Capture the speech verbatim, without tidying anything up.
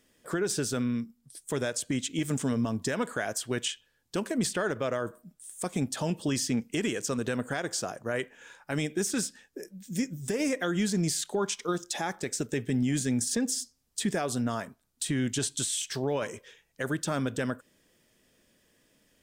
criticism for that speech, even from among Democrats, which don't get me started about our fucking tone policing idiots on the Democratic side, right? I mean, this is, they are using these scorched earth tactics that they've been using since two thousand nine to just destroy every time a Democrat